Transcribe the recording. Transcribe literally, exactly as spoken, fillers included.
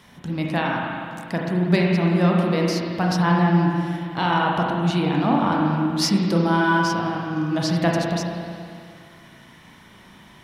Primer que, que tu vens a un lloc i vens pensant en uh, patologia, no? En símptomes, en necessitats específiques.